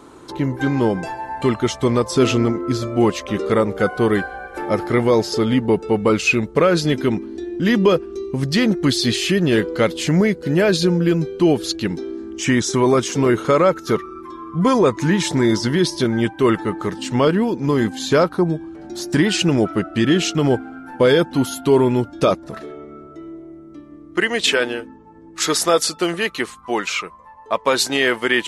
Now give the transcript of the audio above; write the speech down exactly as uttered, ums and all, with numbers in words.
вином, только что нацеженным из бочки, кран которой открывался либо по большим праздникам, либо в день посещения корчмы князем Лентовским, чей сволочной характер был отлично известен не только корчмарю, но и всякому встречному поперечному по эту сторону татар. Примечание. В шестнадцатом веке в Польше, а позднее в Речи